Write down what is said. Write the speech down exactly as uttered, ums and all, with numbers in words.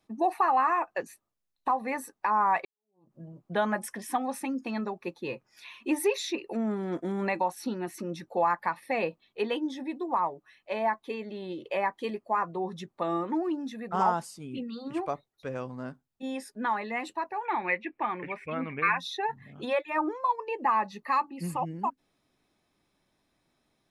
vou falar, talvez, a, dando a descrição, você entenda o que que é. Existe um, um negocinho assim de coar café, ele é individual, é aquele, é aquele coador de pano individual, ah, sim, pequenininho, de papel, né? Isso, não, ele não é de papel não, é de pano, é de você pano encaixa mesmo? E ele é uma unidade, cabe uhum. só